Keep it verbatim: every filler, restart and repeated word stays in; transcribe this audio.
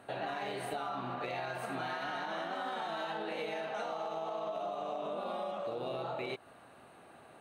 đại som bè ma lia to tua pi